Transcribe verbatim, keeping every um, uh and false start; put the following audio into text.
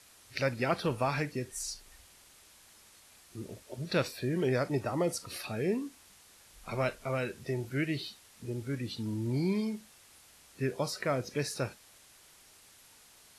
Gladiator war halt jetzt ein guter Film. Er hat mir damals gefallen, aber, aber den würde ich, den würde ich nie den Oscar als bester